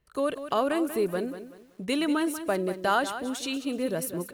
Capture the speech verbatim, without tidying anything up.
کوٚر اورنگزیبن دِلہِ منٛز پننہِ تاج پوٗشی ہٕنٛدِ رسمُک